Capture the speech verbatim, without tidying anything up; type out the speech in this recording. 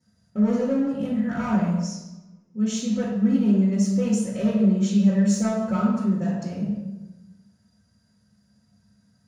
Or was it only in her eyes? Was she but reading in his face the agony she had herself gone through that day?